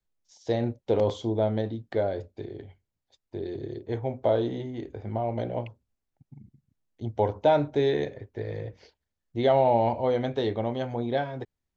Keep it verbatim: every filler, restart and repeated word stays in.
Centro Sudamérica, este, este, es un país eh, más o menos importante, este, digamos, obviamente hay economías muy grandes,